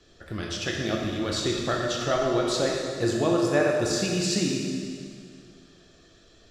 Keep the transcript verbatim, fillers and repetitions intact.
Recommends checking out the U S State Department's travel website, as well as that of the C D C,